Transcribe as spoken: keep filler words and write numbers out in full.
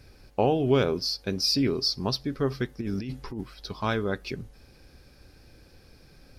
All valves and seals must be perfectly leak-proof to high vacuum.